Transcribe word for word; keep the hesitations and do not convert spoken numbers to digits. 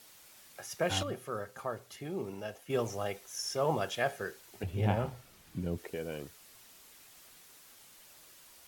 Especially um, for a cartoon that feels like so much effort, you yeah, know? No kidding.